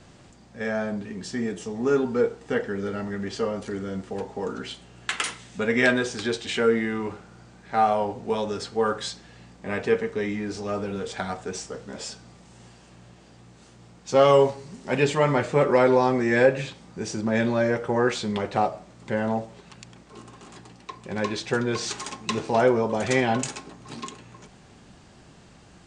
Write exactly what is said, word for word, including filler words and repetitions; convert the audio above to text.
And you can see it's a little bit thicker that I'm going to be sewing through than four quarters. But again, this is just to show you how well this works, and I typically use leather that's half this thickness. So I just run my foot right along the edge. This is my inlay, of course, and my top panel. And I just turn this the flywheel by hand.